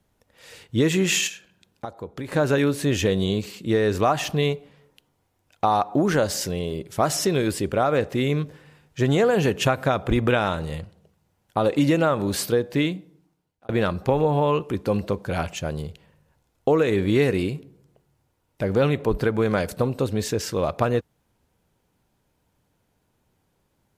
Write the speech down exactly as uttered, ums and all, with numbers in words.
Ježiš ako prichádzajúci ženích je zvláštny a úžasný, fascinujúci práve tým, že nielenže čaká pri bráne, ale ide nám v ústrety, aby nám pomohol pri tomto kráčaní. Olej viery tak veľmi potrebujeme aj v tomto zmysle slova. Pane,